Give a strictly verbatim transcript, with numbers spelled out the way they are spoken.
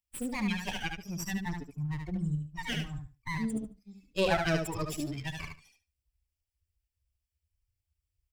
ซึ่งการนี้แอปพลิเคชันบางจุดของมันก็มีนะคะอ่า เอ แอล แอล Go To นะคะ